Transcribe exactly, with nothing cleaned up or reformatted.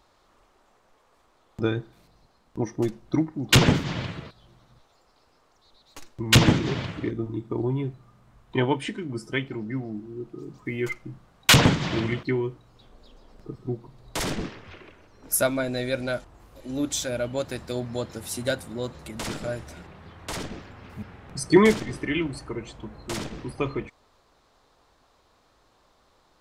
Да. Может, мой труп утонул? Рядом никого нет. Я вообще как бы страйкер убил хаешкой. Улетела. Как рука. Самое, наверное, лучшее работает у ботов. Сидят в лодке, отдыхают. С кем я перестреливаюсь, короче, тут в кустах хочу.